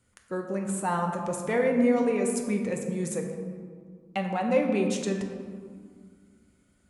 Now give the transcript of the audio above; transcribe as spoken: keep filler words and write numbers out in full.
gurgling sound that was very nearly as sweet as music. And when they reached it,